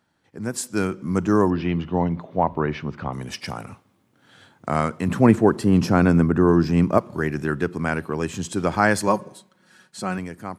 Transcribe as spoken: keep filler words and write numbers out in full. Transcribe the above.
And that's the Maduro regime's growing cooperation with Communist China. Uh, in twenty fourteen, China and the Maduro regime upgraded their diplomatic relations to the highest levels, signing a comprehensive